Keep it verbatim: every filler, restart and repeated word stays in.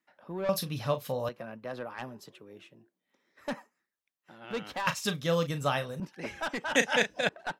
Who else would be helpful, like in a desert island situation? uh, the cast of Gilligan's Island.